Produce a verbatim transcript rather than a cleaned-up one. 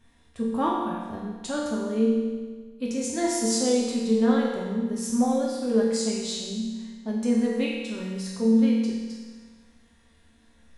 To conquer them totally, it is necessary to deny them the smallest relaxation until the victory is completed.